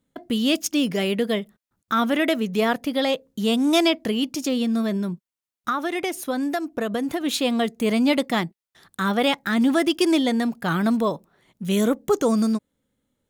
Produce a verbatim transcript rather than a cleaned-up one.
P. H. D. ഗൈഡുകൾ അവരുടെ വിദ്യാർത്ഥികളെ എങ്ങനെ ട്രീറ്റ് ചെയ്യുന്നുവെന്നും അവരുടെ സ്വന്തം പ്രബന്ധവിഷയങ്ങൾ തിരഞ്ഞെടുക്കാൻ അവരെ അനുവദിക്കുന്നില്ലെന്നും കാണുമ്പോ വെറുപ്പ് തോന്നുന്നു.